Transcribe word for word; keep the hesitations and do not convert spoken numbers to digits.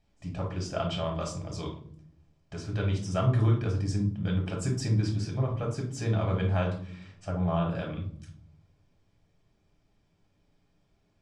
die Top-Liste anschauen lassen. Also das wird dann nicht zusammengerückt, also die sind, wenn du Platz siebzehn bist, bist du immer noch Platz siebzehn, aber wenn halt, sagen wir mal, ähm,